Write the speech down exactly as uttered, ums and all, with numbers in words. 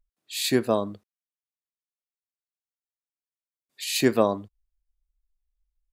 Siobhan, Siobhan.